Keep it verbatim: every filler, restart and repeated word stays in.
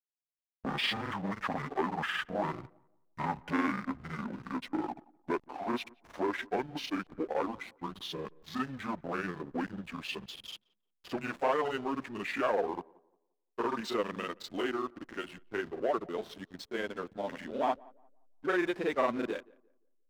As soon as you literally Irish spring, your day immediately gets better. That crisp, fresh, unmistakable Irish spring scent zings your brain and awakens your senses. So when you finally emerge from the shower, thirty-seven minutes later, because you paid the water bill so you can stay in there as long as you want, you're ready to take on the day.